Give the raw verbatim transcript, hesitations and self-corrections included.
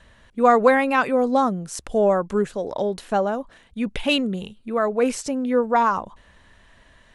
You are wearing out your lungs, poor brutal old fellow. You pain me. You are wasting your row.